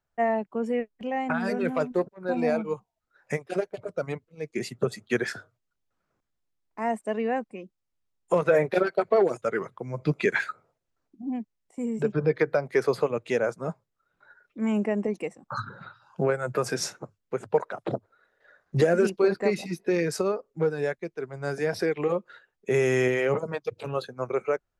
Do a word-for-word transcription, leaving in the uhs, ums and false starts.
Para cocerla en Ay, el me horno, faltó ponerle como algo. En cada capa también ponle quesito si quieres. ah, hasta arriba, ok. O sea, en cada capa o hasta arriba, como tú quieras. Ujú, sí, sí, sí. Depende de qué tan queso solo quieras, ¿no? Me encanta el queso. Bueno, entonces, pues por capa. Ya Sí, por después que capa. hiciste eso, bueno, ya que terminas de hacerlo, eh, obviamente ponlos en un refractario